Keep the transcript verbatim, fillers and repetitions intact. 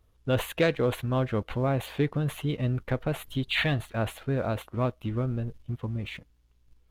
The Schedules module provides frequency and capacity trends as well as route development information.